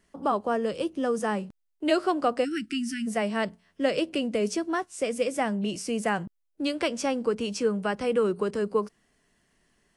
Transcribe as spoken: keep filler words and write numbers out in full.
bỏ qua lợi ích lâu dài. Nếu không có kế hoạch kinh doanh dài hạn, lợi ích kinh tế trước mắt sẽ dễ dàng bị suy giảm. Những cạnh tranh của thị trường và thay đổi của thời cuộc